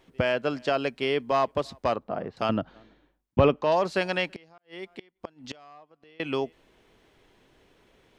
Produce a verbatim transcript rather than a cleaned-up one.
पैदल चल के वापस परत आए सन। बलकौर सिंह ने कहा है कि पंजाब दे लोक